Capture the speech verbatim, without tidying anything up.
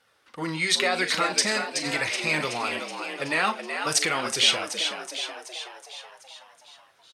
But when you use gathered content, you can get a handle on it. And now, let's get on with the show.